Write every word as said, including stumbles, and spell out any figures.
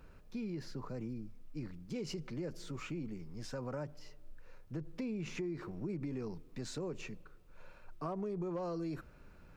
Какие сухари! Их десять лет сушили, не соврать. Да ты еще их выбелил, песочек. А мы, бывало, их